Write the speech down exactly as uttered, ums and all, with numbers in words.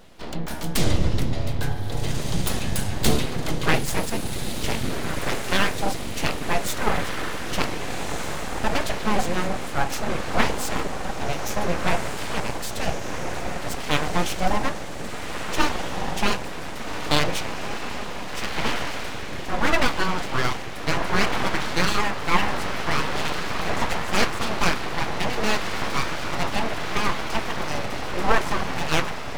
Rate setting, check. Characters, check. Rate storage, check. The budget plays now for a truly great sound and a truly great mechanics too. Does Calabash deliver? Check, check, and check. Check it out. For one of my goals was, I want to have a higher balance of play. It's the exact same game, but every match is that, but then we have differently more so than ever.